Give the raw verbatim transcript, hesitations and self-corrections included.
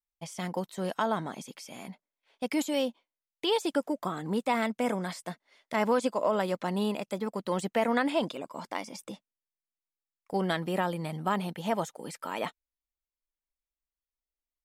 Hän kutsui alamaisikseen ja kysyi, tiesikö kukaan mitään perunasta, tai voisiko olla jopa niin, että joku tunsi perunan henkilökohtaisesti. Kunnan virallinen vanhempi hevoskuiskaaja.